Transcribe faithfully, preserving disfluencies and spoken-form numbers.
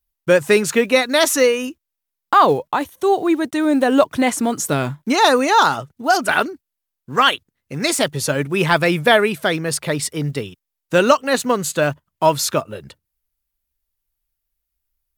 But things could get Nessie. Oh, I thought we were doing the Loch Ness Monster. Yeah, we are. Well done. Right, in this episode we have a very famous case indeed. The Loch Ness Monster of Scotland.